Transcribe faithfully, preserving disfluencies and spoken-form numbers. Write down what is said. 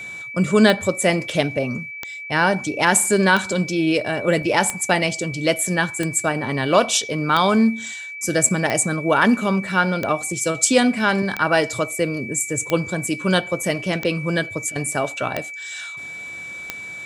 und hundert Prozent Camping. Ja, die erste Nacht und die, oder die ersten zwei Nächte und die letzte Nacht sind zwar in einer Lodge in Mauen, sodass man da erstmal in Ruhe ankommen kann und auch sich sortieren kann, aber trotzdem ist das Grundprinzip hundert Prozent Camping, hundert Prozent Self-Drive.